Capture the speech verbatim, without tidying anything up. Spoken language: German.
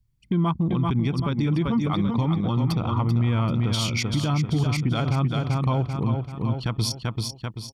Spiel machen und bin jetzt bei D und D fünf angekommen und habe mir das Spielehandbuch, das Spielleiterhandbuch gekauft und ich habe es, ich habe es, ich habe es